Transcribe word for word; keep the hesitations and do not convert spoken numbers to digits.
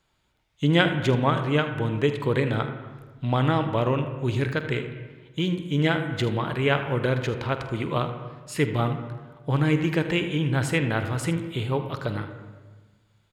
ᱤᱧᱟᱹᱜ ᱡᱚᱢᱟᱜ ᱨᱮᱭᱟᱜ ᱵᱚᱱᱫᱮᱡ ᱠᱚᱨᱮᱱᱟᱜ ᱢᱟᱱᱟ ᱵᱟᱨᱚᱱ ᱩᱭᱦᱟᱹᱨ ᱠᱟᱛᱮ, ᱤᱧ ᱤᱧᱟᱹᱜ ᱡᱚᱢᱟᱜ ᱨᱮᱭᱟᱜ ᱚᱨᱰᱟᱨ ᱡᱚᱛᱷᱟᱛ ᱦᱩᱭᱩᱜᱼᱟ ᱥᱮ ᱵᱟᱝ ᱚᱱᱟ ᱤᱫᱤ ᱠᱟᱛᱮ ᱤᱧ ᱱᱟᱥᱮ ᱱᱟᱨᱵᱷᱟᱥᱤᱧ ᱮᱦᱚᱵ ᱟᱠᱟᱱᱟ ᱾